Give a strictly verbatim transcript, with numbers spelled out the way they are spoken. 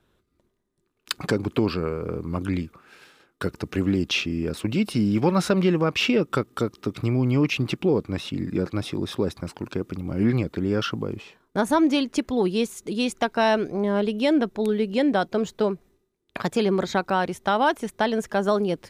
как бы тоже могли как-то привлечь и осудить. И его, на самом деле, вообще как- как-то к нему не очень тепло относили, относилась власть, насколько я понимаю. Или нет? Или я ошибаюсь? На самом деле тепло. Есть, есть такая легенда, полулегенда о том, что хотели Маршака арестовать, и Сталин сказал: нет,